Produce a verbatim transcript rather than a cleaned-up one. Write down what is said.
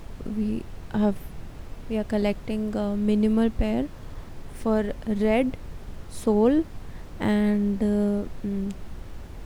we have we are collecting a minimal pair for red, soul, and uh, mm,